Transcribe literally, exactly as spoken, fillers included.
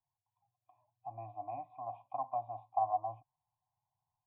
A més a més, les tropes estaven